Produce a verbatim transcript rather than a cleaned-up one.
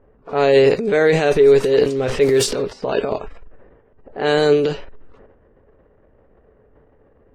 I am very happy with it, and my fingers don't slide off. And